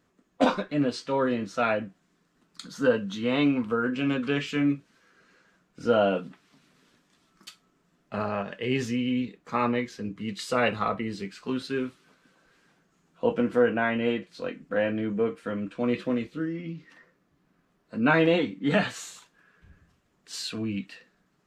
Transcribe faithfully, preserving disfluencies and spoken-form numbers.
in a story inside. It's the Jiang Virgin Edition. It's a uh, A Z Comics and Beachside Hobbies exclusive. Hoping for a nine eight. It's like brand new book from twenty twenty-three. A nine eight, yes. Sweet.